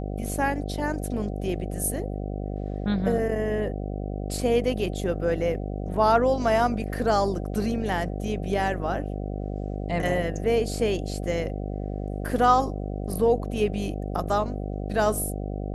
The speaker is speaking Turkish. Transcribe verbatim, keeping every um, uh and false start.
Disenchantment diye bir dizi. Hı hı. Ee, şeyde geçiyor, böyle var olmayan bir krallık, Dreamland diye bir yer var. Evet. Ee, ve şey işte Kral Zog diye bir adam biraz